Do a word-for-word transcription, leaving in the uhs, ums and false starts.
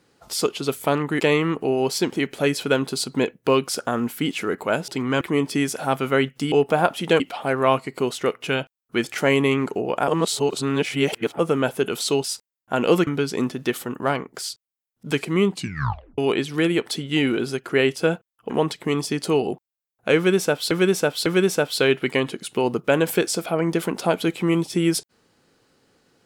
such as a fan group game or simply a place for them to submit bugs and feature requests. Member communities have a very deep, or perhaps you don't deep hierarchical structure with training or outsource and initiate other method of source and other members into different ranks. The community is really up to you as the creator or want a community at all. Over this episode, over this episode, over this episode, we're going to explore the benefits of having different types of communities,